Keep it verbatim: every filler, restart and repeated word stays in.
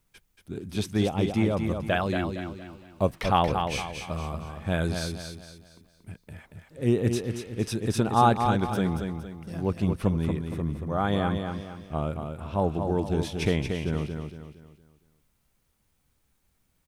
just the just idea the of the value, value of college, college uh, has, has it's, it's, it's, it's, it's an odd kind of thing, thing yeah. looking from, the, from, the, from, from where I am, uh, uh, how the world has changed. You know.